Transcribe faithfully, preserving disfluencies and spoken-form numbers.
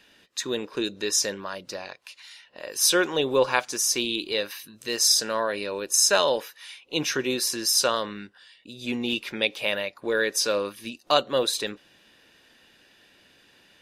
to include this in my deck. Uh, certainly we'll have to see if this scenario itself introduces some unique mechanic where it's of the utmost importance